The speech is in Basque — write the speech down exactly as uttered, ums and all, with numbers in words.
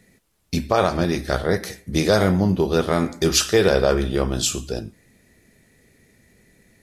Ipar-amerikarrek Bigarren Mundu Gerran euskera erabili omen zuten.